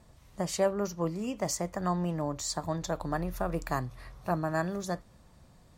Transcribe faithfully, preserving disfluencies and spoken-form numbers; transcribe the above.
Deixeu-los bullir de set a nou minuts, segons recomani el fabricant, remenant-los de